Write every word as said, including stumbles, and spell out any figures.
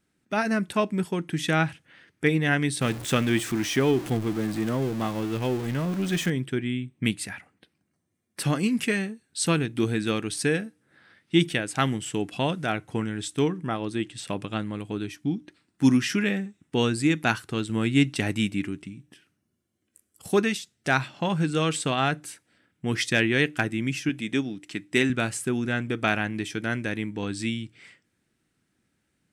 بعدم تاب میخورد تو شهر بین همین ساندویچ فروشی‌ها و پمپ بنزینا و مغازه‌ها و اینا روزشو اینطوری میگذروند. تا اینکه سال دو هزار و سه یکی از همون صبح‌ها در کورنر استور، مغازه‌ای که سابقاً مال خودش بود، بروشور بازی بخت آزمایی جدیدی رو دید. خودش ده ها هزار ساعت مشتریای قدیمیش رو دیده بود که دل بسته بودن به برنده شدن در این بازی